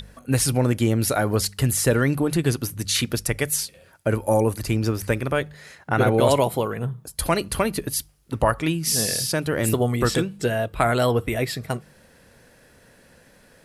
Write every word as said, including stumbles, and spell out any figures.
This is one of the games I was considering going to because it was the cheapest tickets out of all of the teams I was thinking about. And I was god-awful arena. It's twenty, twenty-two. It's the Barclays yeah. Centre in Brooklyn. It's the one where you sit uh, parallel with the ice and can't